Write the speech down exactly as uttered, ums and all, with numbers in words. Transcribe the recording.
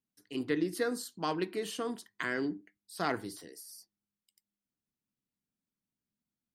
intelligence, publications and services.